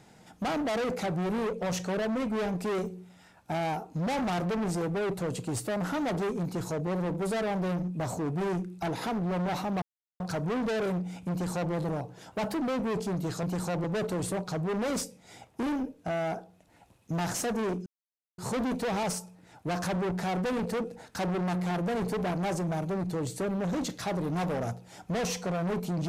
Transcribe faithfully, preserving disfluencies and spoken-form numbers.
من برای کبیری آشکارا میگویم که ما مردم زیبای تاجیکستان همگی انتخابات را گذراندیم به خوبی. الحمدلله ما همه قبول داریم انتخابات را و تو میگویی که انتخابات تاجیکستان قبول نیست. این مقصد خودی تو هست و قبول کردن تو قبول نکردن تو در نزد مردم تاجیکستان ما هیچ قدری ندارد. ما شکرانه